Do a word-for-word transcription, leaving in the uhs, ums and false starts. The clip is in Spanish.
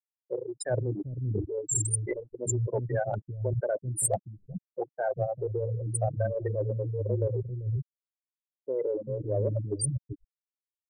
Charlie tiene su propia contratista, estaba en falta de negocio, pero no, ya bueno,